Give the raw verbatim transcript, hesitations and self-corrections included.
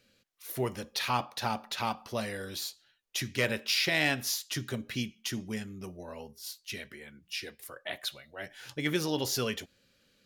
for the top, top, top players to get a chance to compete to win the world's championship for X-Wing, right? Like, it feels a little silly to